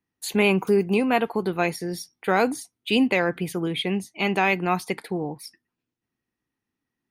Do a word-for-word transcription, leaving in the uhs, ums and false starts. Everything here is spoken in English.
This may include new medical devices, drugs, gene therapy solutions, and diagnostic tools.